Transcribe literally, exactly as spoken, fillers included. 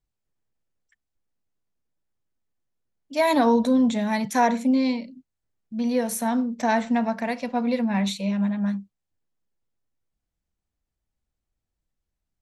Yani olduğunca hani tarifini biliyorsam tarifine bakarak yapabilirim her şeyi hemen hemen.